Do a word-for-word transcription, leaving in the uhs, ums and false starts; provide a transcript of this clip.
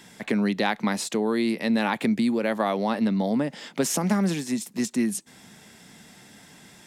I can redact my story, and then I can be whatever I want in the moment. But sometimes there's these, this, this